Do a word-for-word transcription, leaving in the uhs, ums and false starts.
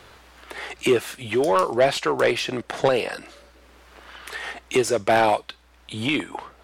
If your restoration plan is about you,